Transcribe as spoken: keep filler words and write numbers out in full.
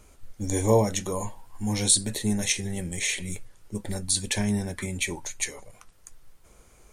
"Wywołać go może zbytnie nasilenie myśli lub nadzwyczajne napięcie uczuciowe."